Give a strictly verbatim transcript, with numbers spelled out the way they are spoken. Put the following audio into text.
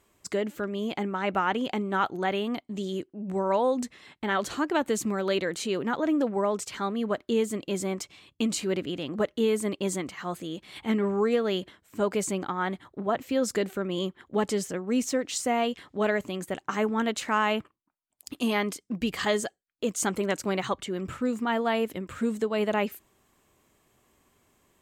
good for me and my body, and not letting the world, and I'll talk about this more later too, not letting the world tell me what is and isn't intuitive eating, what is and isn't healthy, and really focusing on what feels good for me, what does the research say, what are things that I want to try, and because it's something that's going to help to improve my life, improve the way that I